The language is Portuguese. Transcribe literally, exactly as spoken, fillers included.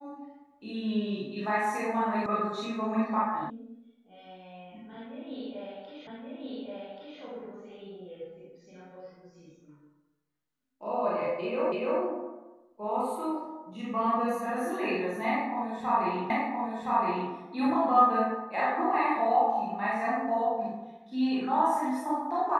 e e vai ser uma noite produtiva muito bacana. Olha, eu eu gosto de bandas brasileiras, né, como eu te falei né, como eu te falei. E uma banda, ela não é rock, mas é um pop, que, nossa, eles estão tão